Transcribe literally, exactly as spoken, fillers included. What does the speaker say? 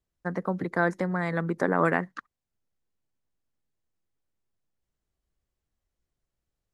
Bastante complicado el tema del ámbito laboral.